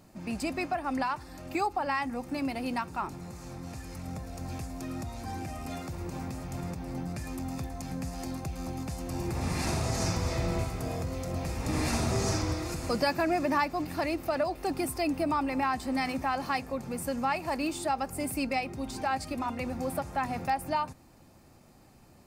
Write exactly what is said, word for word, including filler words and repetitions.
BJP पर हमला, क्यों पलायन रोकने में रही नाकाम? उत्तराखंड में विधायकों की खरीद फरोख्त की स्टिंग के मामले में आज नैनीताल हाईकोर्ट में सुनवाई। हरीश रावत से सीबीआई पूछताछ के मामले में हो सकता है फैसला।